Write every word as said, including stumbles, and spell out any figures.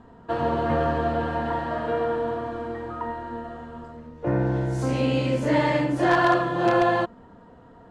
Seasons of love.